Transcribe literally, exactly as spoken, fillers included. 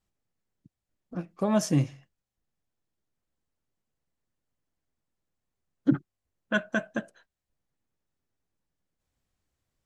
Como assim?